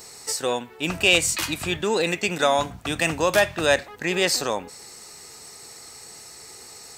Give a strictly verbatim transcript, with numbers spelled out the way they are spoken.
ROM. In case if you do anything wrong, you can go back to your previous ROM.